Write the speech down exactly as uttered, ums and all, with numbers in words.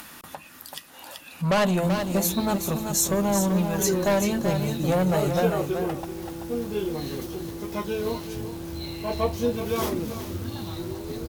Marion es una profesora universitaria de mediana edad.